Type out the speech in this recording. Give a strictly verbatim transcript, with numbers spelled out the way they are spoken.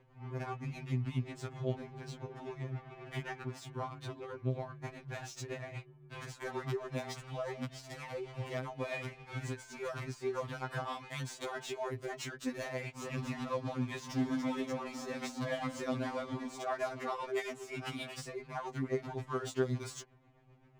without the inconvenience of holding physical bullion. Connect with Sprung to learn more and invest today. Discover your next play, stay, get away. Visit C R Casino dot com and start your adventure today. Santana One Mystery for twenty twenty-six. On sale now at Loonstar dot com and C P to save now through April first during the